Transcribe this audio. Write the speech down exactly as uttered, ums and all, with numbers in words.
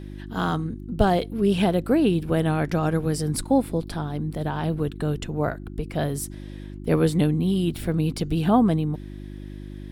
Um, but we had agreed when our daughter was in school full time that I would go to work because there was no need for me to be home anymore.